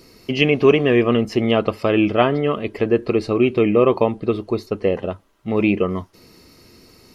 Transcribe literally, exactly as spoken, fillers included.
I genitori mi avevano insegnato a fare il ragno e credettero esaurito il loro compito su questa terra: morirono.